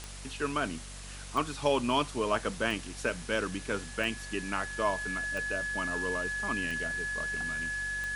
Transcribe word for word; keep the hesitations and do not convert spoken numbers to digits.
It's your money. I'm just holding on to it like a bank, except better because banks get knocked off. And at that point, I realized Tony ain't got his fucking money.